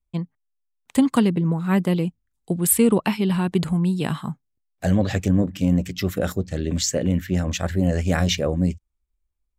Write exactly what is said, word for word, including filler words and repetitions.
بتنقلب المعادلة وبصيروا أهلها بدهم إياها. المضحك المبكي إنك تشوفي أخوتها اللي مش سائلين فيها ومش عارفين إذا هي عايشة أو ميت.